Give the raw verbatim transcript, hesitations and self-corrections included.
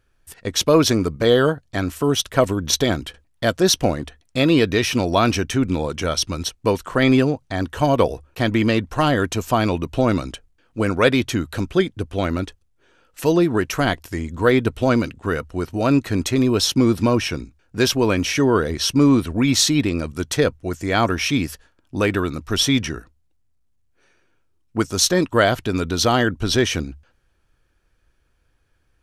exposing the bare and first covered stent. At this point, any additional longitudinal adjustments, both cranial and caudal, can be made prior to final deployment. When ready to complete deployment, fully retract the gray deployment grip with one continuous smooth motion. This will ensure a smooth reseating of the tip with the outer sheath later in the procedure. With the stent graft in the desired position,